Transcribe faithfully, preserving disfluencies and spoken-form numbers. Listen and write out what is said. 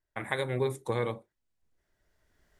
عن حاجة موجودة في القاهرة.